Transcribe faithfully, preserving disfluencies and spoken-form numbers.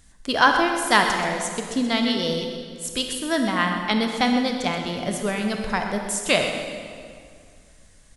The author of Satires, fifteen ninety-eight, speaks of a man and effeminate dandy as wearing a partlet strip.